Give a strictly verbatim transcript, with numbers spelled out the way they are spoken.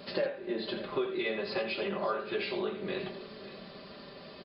step is to put in essentially an artificial ligament